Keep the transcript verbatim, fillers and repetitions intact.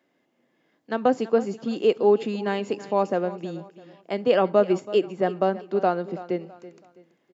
Number sequence is T eight zero three nine six four seven V and date of birth is eight December two thousand fifteen